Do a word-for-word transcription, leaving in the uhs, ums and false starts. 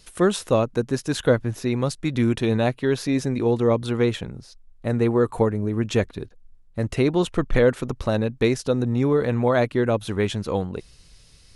first thought that this discrepancy must be due to inaccuracies in the older observations, and they were accordingly rejected, and tables prepared for the planet based on the newer and more accurate observations only.